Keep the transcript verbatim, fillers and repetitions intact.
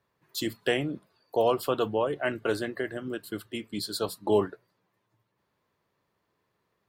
Chieftain called for the boy and presented him with fifty pieces of gold.